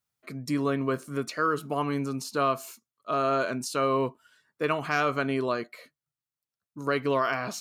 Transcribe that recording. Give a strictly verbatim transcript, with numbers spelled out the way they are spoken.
dealing with the terrorist bombings and stuff, uh, and so they don't have any like regular ass